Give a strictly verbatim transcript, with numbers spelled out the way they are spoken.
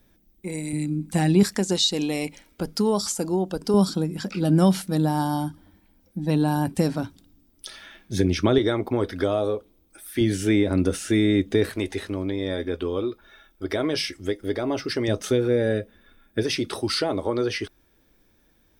תהליך כזה של פתוח, סגור, פתוח לנוף ול, ולטבע. זה נשמע לי גם כמו אתגר פיזי, הנדסי, טכני, תכנוני גדול, וגם, יש, וגם משהו שמייצר איזושהי תחושה, נכון? איזושהי